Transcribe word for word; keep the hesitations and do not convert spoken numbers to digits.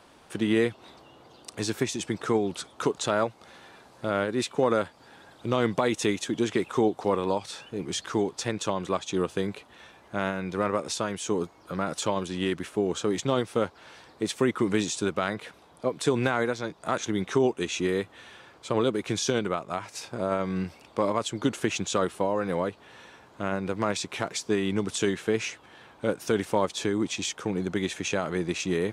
for the year is a fish that's been called cut tail. Uh, it is quite a, a known bait eater. It does get caught quite a lot. It was caught ten times last year, I think, and around about the same sort of amount of times the year before. So it's known for its frequent visits to the bank. Up till now it hasn't actually been caught this year, so I'm a little bit concerned about that. Um, but I've had some good fishing so far anyway, and I've managed to catch the number two fish at thirty-five two, which is currently the biggest fish out of here this year.